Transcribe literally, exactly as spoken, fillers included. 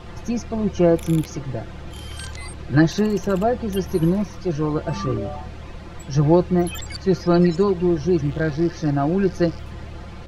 Здесь получается не всегда. На шее собаки застегнулся тяжелый ошейник. Животное, всю свою недолгую жизнь прожившее на улице,